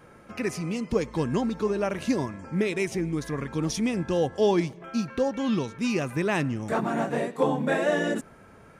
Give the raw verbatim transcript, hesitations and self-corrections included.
El crecimiento económico de la región merecen nuestro reconocimiento hoy y todos los días del año. Cámara de Comercio.